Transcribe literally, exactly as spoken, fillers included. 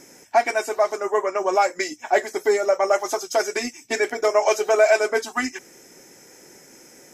How can I survive in the world with no one like me? I used to feel like my life was such a tragedy. Getting picked on Ultraviolet Elementary.